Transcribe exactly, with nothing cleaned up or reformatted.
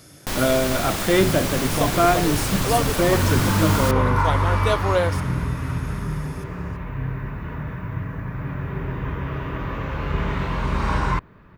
Euh, après, tu as des campagnes aussi qui sont faites pour... Euh,